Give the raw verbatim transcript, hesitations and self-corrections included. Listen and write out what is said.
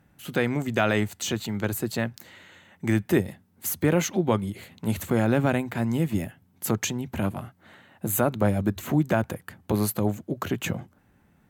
Tutaj mówi dalej w trzecim wersecie: gdy Ty wspierasz ubogich, niech Twoja lewa ręka nie wie, co czyni prawa. Zadbaj, aby Twój datek pozostał w ukryciu.